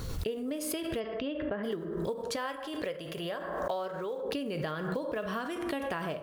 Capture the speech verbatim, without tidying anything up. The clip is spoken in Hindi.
इनमें से प्रत्येक पहलू उपचार की प्रतिक्रिया और रोग के निदान को प्रभावित करता है।